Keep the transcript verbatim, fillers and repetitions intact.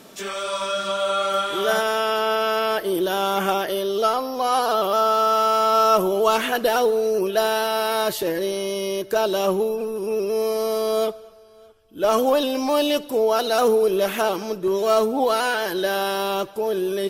لا إله إلا الله وحده لا شريك له له الملك وله الحمد وهو على كل